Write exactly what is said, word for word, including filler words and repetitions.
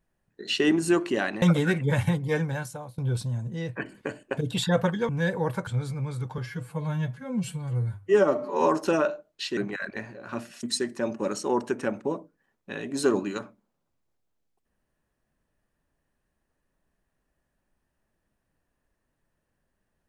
Şeyimiz yok yani. Ben gelir gel- gelmeyen sağ olsun diyorsun yani. İyi. Peki şey yapabiliyor musun? Ne ortak hızlı hızlı koşu falan yapıyor musun arada? Yok, orta şeyim yani. Hafif yüksek tempo arası. Orta tempo. Ee, güzel oluyor.